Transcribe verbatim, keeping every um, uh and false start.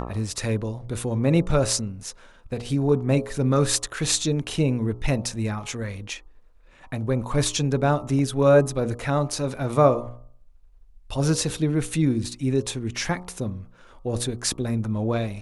at his table before many persons that he would make the most Christian king repent the outrage. And when questioned about these words by the Count of Avaux, positively refused either to retract them or to explain them away.